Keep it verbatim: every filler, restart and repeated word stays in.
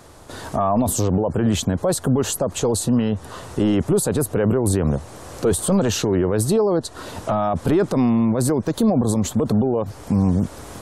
У нас уже была приличная пасека, больше ста пчелосемей, и плюс отец приобрел землю. То есть он решил ее возделывать, при этом возделать таким образом, чтобы это было